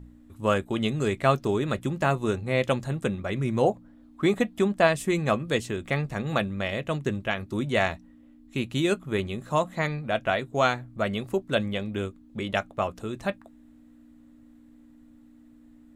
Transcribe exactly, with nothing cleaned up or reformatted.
vời của những người cao tuổi mà chúng ta vừa nghe trong Thánh Vịnh bảy mươi mốt, khuyến khích chúng ta suy ngẫm về sự căng thẳng mạnh mẽ trong tình trạng tuổi già, khi ký ức về những khó khăn đã trải qua và những phúc lành nhận được bị đặt vào thử thách.